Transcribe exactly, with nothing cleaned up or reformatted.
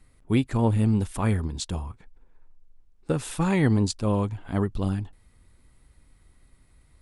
We call him the fireman's dog." "The fireman's dog," I replied.